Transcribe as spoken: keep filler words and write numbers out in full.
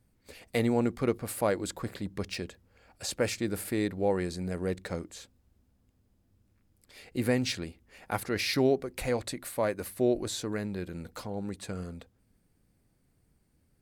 Anyone who put up a fight was quickly butchered, especially the feared warriors in their red coats. Eventually, after a short but chaotic fight, the fort was surrendered and the calm returned.